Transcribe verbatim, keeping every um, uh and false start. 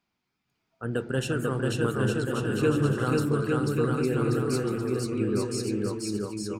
Under pressure from pressure, pressure, human transfer, transfer, transfer,